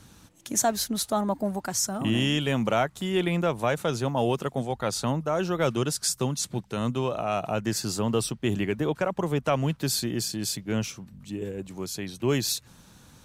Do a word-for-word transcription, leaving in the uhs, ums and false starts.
Quem sabe isso nos torna uma convocação. E né? lembrar que ele ainda vai fazer uma outra convocação das jogadoras que estão disputando a, a decisão da Superliga. Eu quero aproveitar muito esse, esse, esse gancho de, de vocês dois,